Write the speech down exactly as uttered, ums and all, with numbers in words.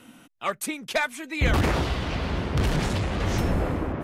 Our team captured the area.